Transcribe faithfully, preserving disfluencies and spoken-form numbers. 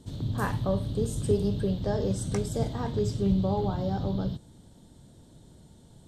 part of this three D printer is to set up this rainbow wire over